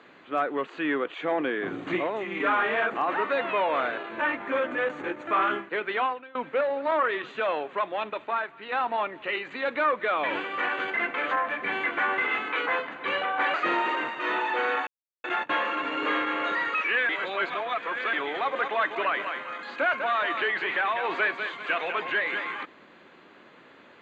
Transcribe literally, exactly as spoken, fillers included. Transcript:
Tonight we'll see you at Shoney's. T G I F. How's the big boy? Thank goodness it's fun. Hear the all-new Bill Laurie Show from one to five p m on K Z A Go Go. People is no after eleven o'clock tonight. Stand by, J Z Cows. It's Gentleman James.